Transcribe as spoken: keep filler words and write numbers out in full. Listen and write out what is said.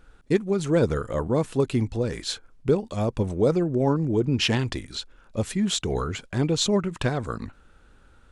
It was rather a rough-looking place, built up of weather-worn wooden shanties, a few stores, and a sort of tavern.